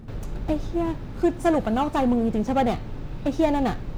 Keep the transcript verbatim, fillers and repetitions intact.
ไอ้เหี้ยคือสรุปมันนอกใจมึงจริงๆใช่ป่ะเนี่ยไอ้เหี้ยนั่นอะ